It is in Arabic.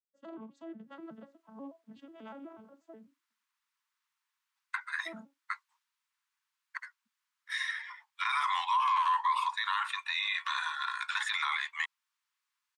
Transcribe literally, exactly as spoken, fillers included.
لا لا، الموضوع بقى خطير. عارف انت ايه بقى داخل على ادمان.